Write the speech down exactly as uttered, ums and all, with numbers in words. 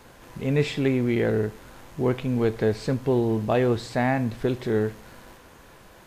Initially we are working with a simple biosand filter